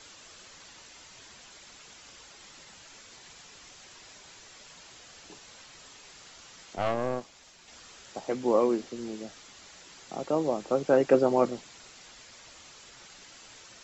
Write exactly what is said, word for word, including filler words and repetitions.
اه، بحبه قوي الفيلم ده. اه طبعا اتفرجت عليه كذا مرة.